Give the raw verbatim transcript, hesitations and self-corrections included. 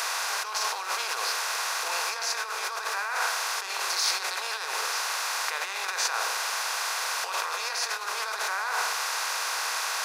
Los olvidos. Un día se le olvidó declarar veintisiete mil euros que había ingresado. Otro día se le olvida declarar